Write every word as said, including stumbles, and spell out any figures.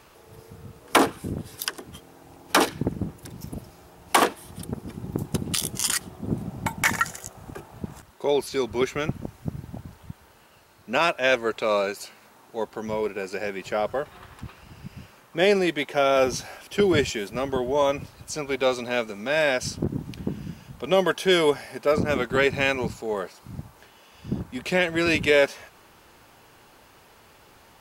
Cold Steel Bushman, not advertised or promoted as a heavy chopper, mainly because of two issues. Number one, it simply doesn't have the mass, but number two, it doesn't have a great handle for it. You can't really get